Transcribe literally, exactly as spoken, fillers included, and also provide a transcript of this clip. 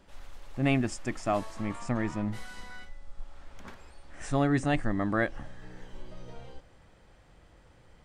The name just sticks out to me for some reason. It's the only reason I can remember it.